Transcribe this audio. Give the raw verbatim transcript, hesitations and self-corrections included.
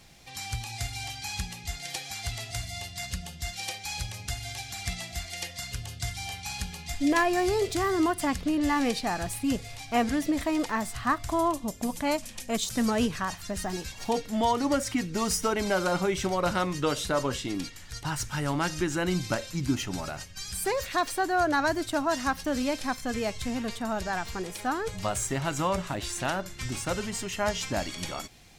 نیایین جمع ما تکمیل نمیشه راستی. امروز میخواییم از حق و حقوق اجتماعی حرف بزنیم. خب معلوم است که دوست داریم نظرهای شما را هم داشته باشیم. پس پیامک بزنین به این دو شماره صفر هفتصد و نود و چهار هفتاد و یک هفتاد و یک چهل و چهار در افغانستان و سه هزار و هشتصد دویست و بیست و شش در ایران.